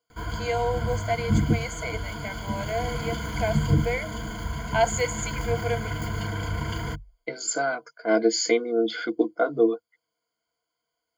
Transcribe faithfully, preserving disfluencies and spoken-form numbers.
que eu gostaria de conhecer, né? Que agora ia ficar super acessível para mim. Exato, cara, sem nenhum dificultador.